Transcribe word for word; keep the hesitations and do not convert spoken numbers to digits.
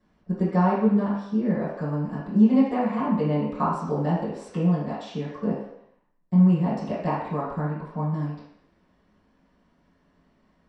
But the guide would not hear of going up, even if there had been any possible method of scaling that sheer cliff, and we had to get back to our party before night.